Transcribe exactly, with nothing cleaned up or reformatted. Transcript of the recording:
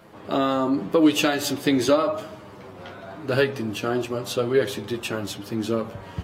Um, but we changed some things up. The heat didn't change much, so we actually did change some things up.